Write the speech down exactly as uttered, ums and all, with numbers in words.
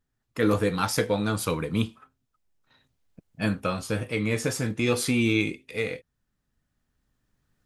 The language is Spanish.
que los demás se pongan sobre mí. Entonces, en ese sentido, sí, eh,